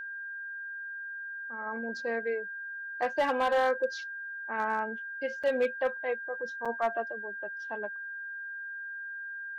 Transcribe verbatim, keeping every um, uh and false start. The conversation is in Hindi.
हाँ मुझे भी ऐसे हमारा कुछ आ, फिर से मीटअप टाइप का कुछ हो पाता तो बहुत अच्छा लगता।